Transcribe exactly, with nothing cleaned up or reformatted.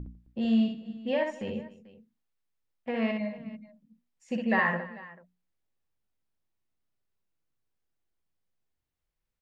Y, y así, eh, sí, claro.